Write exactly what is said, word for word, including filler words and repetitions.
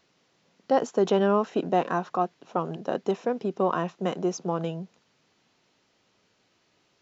that's the general feedback I've got from the different people I've met this morning